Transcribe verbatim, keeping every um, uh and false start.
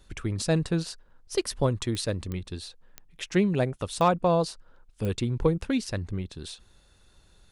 Between centres, six point two centimeters. Extreme length of sidebars, thirteen point three centimeters.